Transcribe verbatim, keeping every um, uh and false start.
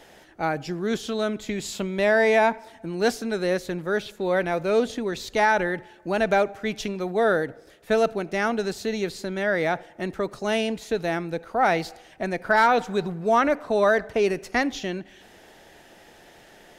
uh, Jerusalem to Samaria. And listen to this in verse four. Now those who were scattered went about preaching the word. Philip went down to the city of Samaria and proclaimed to them the Christ. And the crowds with one accord paid attention